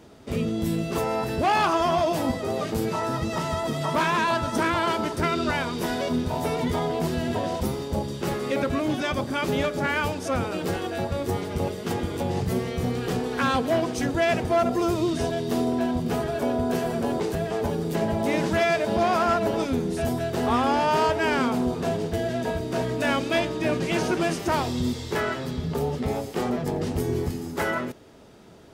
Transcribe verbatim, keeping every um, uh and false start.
Whoa! By the time you turn around, if the blues ever come to your town, son, I want you ready for the blues. Get ready for the blues. Oh, now, now make them instruments talk.